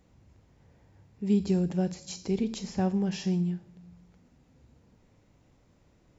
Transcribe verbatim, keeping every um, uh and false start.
видео двадцать четыре часа в машине